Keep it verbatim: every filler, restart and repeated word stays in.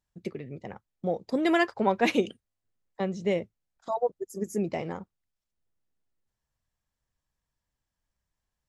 ってくれるみたいな、もうとんでもなく細かい感じで、顔もブツブツみたいな。